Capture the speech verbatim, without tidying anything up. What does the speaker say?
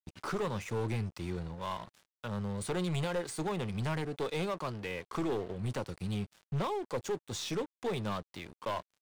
黒の表現っていうのが、あの、それに見慣れる、すごいのに見慣れると映画館で黒を見たときに、なんかちょっと白っぽいなっていうか、